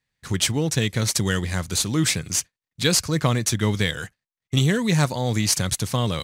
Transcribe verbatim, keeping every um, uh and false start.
which will take us to where we have the solutions. Just click on it to go there. And here we have all these steps to follow.